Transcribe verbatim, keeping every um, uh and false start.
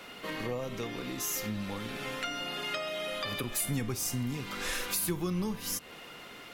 радовались мы. Вдруг с неба снег все выносит,